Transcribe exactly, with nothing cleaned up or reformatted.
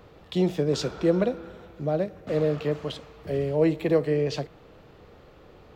quince de septiembre, ¿vale? En el que pues, eh, hoy creo que